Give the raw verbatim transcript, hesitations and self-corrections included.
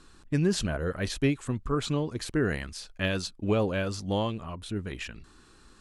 In this matter I speak from personal experience as well as long observation.